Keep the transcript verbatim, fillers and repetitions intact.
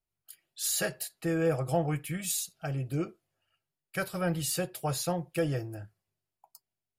sept T E R Grand Brutus, allée deux, quatre-vingt-dix-sept, trois cents Cayenne